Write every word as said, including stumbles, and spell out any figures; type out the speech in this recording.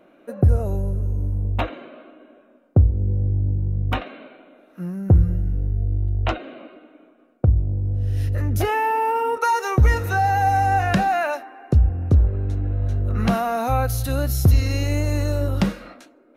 Go. Mm. And down by the river, my heart stood still.